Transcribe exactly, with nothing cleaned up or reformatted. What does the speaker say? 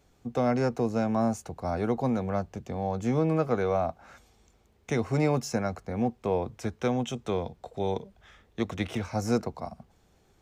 本当にありがとうございますとか喜んでもらってても、自分の中では結構腑に落ちてなくて、もっと絶対もうちょっとここよくできるはずとか、